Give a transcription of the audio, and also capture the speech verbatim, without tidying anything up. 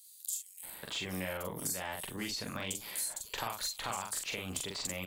let you know that recently Talks Talk changed its name